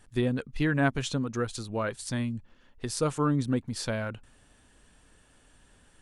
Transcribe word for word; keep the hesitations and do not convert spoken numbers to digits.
Then Pir Napishtim addressed his wife, saying, "His sufferings make me sad.